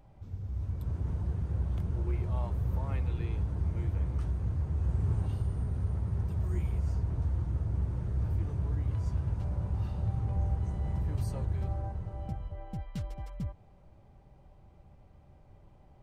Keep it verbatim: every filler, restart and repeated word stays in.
We are finally moving. Oh, the breeze. I feel the breeze. It feels so good.